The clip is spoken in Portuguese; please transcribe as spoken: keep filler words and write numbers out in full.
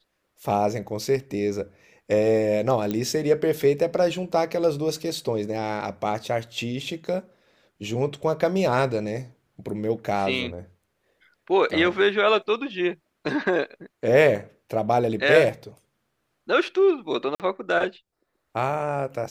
Fazem, com certeza. É, não, ali seria perfeito é para juntar aquelas duas questões, né? A, a parte artística junto com a caminhada, né? Pro meu caso, Sim. né? Pô, e eu Então, vejo ela todo dia. é, trabalha ali É. perto? Não estudo, pô, tô na faculdade. Ah, tá